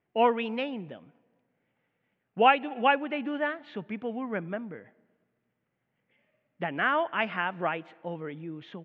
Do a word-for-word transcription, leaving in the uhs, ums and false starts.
or rename them. Why, do, why would they do that? So people will remember that now I have rights over you. So